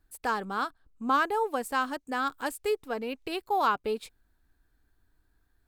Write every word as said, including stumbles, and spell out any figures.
વિસ્તારમાં માનવ વસાહતના અસ્તિત્વને ટેકો આપે છે.